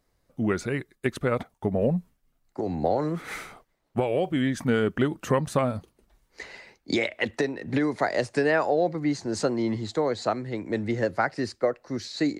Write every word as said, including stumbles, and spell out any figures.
U S A-ekspert. Godmorgen. Godmorgen. Hvor overbevisende blev Trumps sejr? Ja, den blev altså den er overbevisende sådan i en historisk sammenhæng, men vi havde faktisk godt kunne se